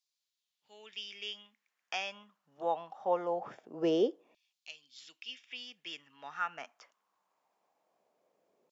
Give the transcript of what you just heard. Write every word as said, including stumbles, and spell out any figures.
Ho Lee Ling, Anne Wong Holloway, and Zulkifli Bin Mohamed.